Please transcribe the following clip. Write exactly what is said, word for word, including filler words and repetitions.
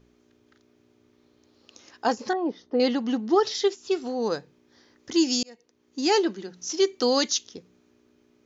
А знаешь, что я люблю больше всего? Привет, я люблю цветочки.